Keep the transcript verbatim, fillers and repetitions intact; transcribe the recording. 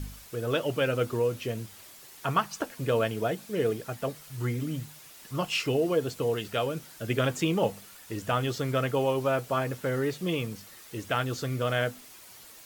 with a little bit of a grudge, and a match that can go anyway, really. I don't really... I'm not sure where the story's going. Are they going to team up? Is Danielson going to go over by nefarious means? Is Danielson going to